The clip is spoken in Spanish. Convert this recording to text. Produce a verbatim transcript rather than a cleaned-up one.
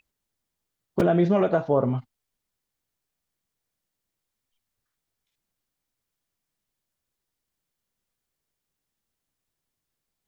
Con la misma plataforma.